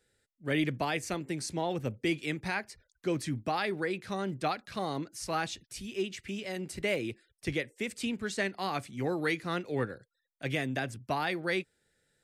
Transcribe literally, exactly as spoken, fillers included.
Ready to buy something small with a big impact? Go to buyraycon.com slash THPN today to get fifteen percent off your Raycon order. Again, that's buy Ray.